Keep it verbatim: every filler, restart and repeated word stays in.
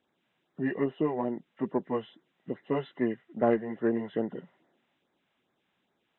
We also want to propose the first cave diving training center.